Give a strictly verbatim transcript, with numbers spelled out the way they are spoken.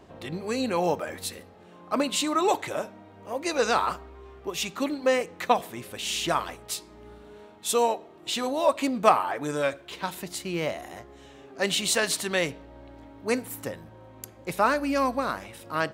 Didn't we know about it? I mean, she was a looker, I'll give her that, but she couldn't make coffee for shite. So she was walking by with her cafetiere, and she says to me, Winston, if I were your wife, I'd